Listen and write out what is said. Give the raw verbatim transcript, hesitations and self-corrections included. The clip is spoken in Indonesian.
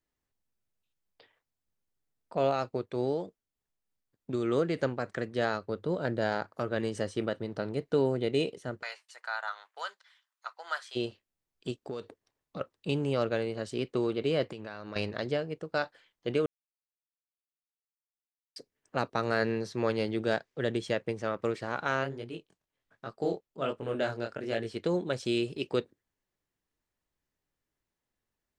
Kalau aku tuh, dulu di tempat kerja aku tuh ada organisasi badminton gitu. Jadi sampai sekarang pun aku masih ikut or- ini organisasi itu. Jadi ya tinggal main aja gitu, Kak. Jadi lapangan semuanya juga udah disiapin sama perusahaan. Jadi aku walaupun udah nggak kerja di situ masih ikut